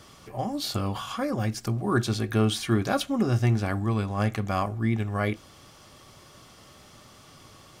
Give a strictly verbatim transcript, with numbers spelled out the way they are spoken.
It also highlights the words as it goes through. That's one of the things I really like about Read and Write.